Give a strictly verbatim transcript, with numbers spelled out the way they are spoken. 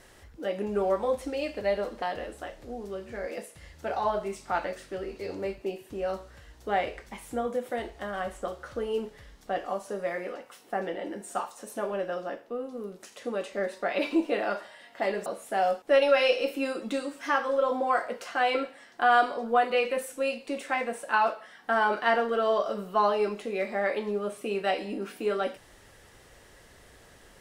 like normal to me that I don't thought it was like, ooh, luxurious. But all of these products really do make me feel like I smell different, uh, I smell clean, but also very like feminine and soft. So it's not one of those like, ooh, too much hairspray, you know, kind of. So, so anyway, if you do have a little more time um, one day this week, do try this out. Um, add a little volume to your hair and you will see that you feel like